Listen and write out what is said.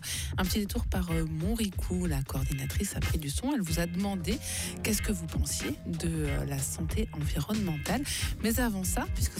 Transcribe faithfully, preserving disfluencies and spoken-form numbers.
Un petit détour par euh, Montricou, la coordinatrice a pris du son. Elle vous a demandé qu'est-ce que vous pensiez de euh, la santé environnementale. Mais avant ça, puisque